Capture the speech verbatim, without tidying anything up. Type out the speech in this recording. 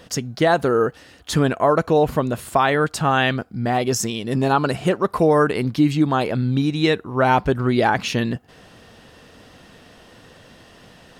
together to an article from the Fire Time magazine. And then I'm going to hit record and give you my immediate rapid reaction.